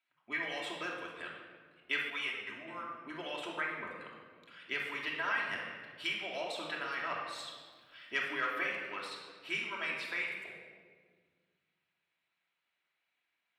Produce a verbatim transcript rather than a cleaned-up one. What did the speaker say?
we will also live with him. If we endure, we will also reign with him. If we deny him, he will also deny us. If we are faithless, he remains faithful,